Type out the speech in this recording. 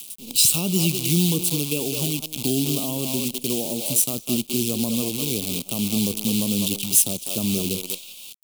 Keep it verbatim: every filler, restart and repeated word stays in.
sadece gün batımı ve o hani golden hour dedikleri, o altın saat dedikleri zamanlar oluyor ya, hani tam gün batımından önceki bir saat falan böyle